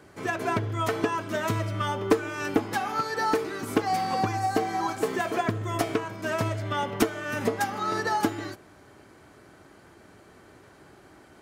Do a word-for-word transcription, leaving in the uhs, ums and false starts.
Step back from that ledge, my friend. No one understands. I wish you would step back from that ledge, my friend. No one understands.